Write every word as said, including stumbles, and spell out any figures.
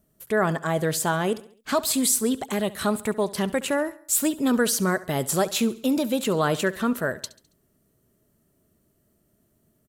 on either side helps you sleep at a comfortable temperature. Sleep Number smart beds let you individualize your comfort.